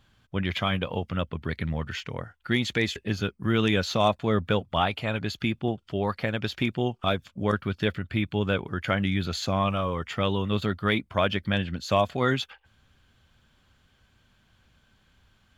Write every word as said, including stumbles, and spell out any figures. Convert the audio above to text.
when you're trying to open up a brick and mortar store. GreenSpace is a, really a software built by cannabis people for cannabis people. I've worked with different people that were trying to use Asana or Trello, and those are great project management softwares.